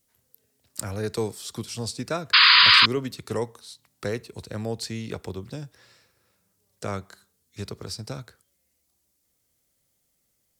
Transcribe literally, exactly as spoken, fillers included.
Ale je to v skutočnosti tak. Ak si urobíte krok späť od emócií a podobne, tak je to presne tak.